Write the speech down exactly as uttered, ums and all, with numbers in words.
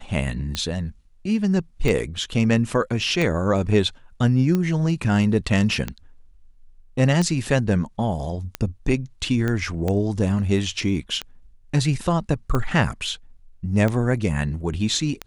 hens, and even the pigs came in for a share of his unusually kind attention. And as he fed them all, the big tears rolled down his cheeks, as he thought that perhaps never again would he see